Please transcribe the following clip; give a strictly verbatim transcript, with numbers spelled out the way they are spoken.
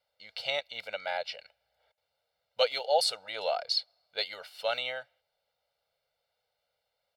you can't even imagine. But you'll also realize that you're funnier